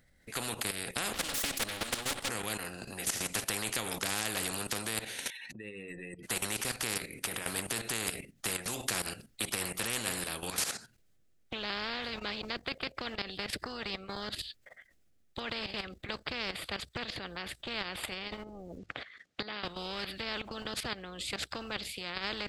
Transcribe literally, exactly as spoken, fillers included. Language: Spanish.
Como que, ah, bueno, sí, tiene buena voz, pero bueno, necesitas técnica vocal, hay un montón de, de, de técnicas que, que realmente te, te educan y te entrenan la voz. Claro, imagínate que con él descubrimos, por ejemplo, que estas personas que hacen la voz de algunos anuncios comerciales